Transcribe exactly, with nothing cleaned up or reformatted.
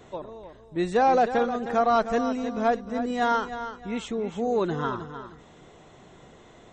بزالة المنكرات اللي بهالدنيا يشوفونها.